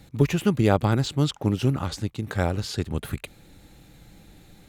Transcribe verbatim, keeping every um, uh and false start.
بہٕ چھس نہٕ بیابانس منٛز کُنہ زوٚن آسنہٕ کس خیالس سۭتۍ متفق ۔